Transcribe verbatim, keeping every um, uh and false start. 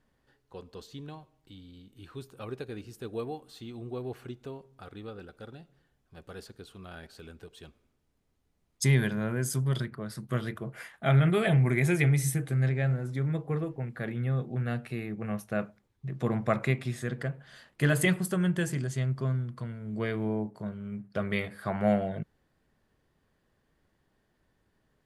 con tocino y, y justo ahorita que dijiste huevo, sí, un huevo frito arriba de la carne, me parece que es una excelente opción. Sí, verdad, es súper rico, es súper rico. Hablando de hamburguesas, ya me hiciste tener ganas. Yo me acuerdo con cariño una que, bueno, está de- por un parque aquí cerca, que la hacían justamente así, la hacían con, con huevo, con también jamón.